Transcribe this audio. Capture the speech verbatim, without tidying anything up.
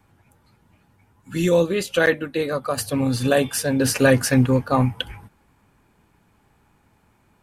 We always try to take our customers' likes and dislikes into account.